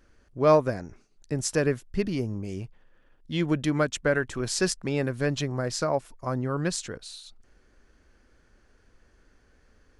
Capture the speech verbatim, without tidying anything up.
Well then, instead of pitying me, you would do much better to assist me in avenging myself on your mistress."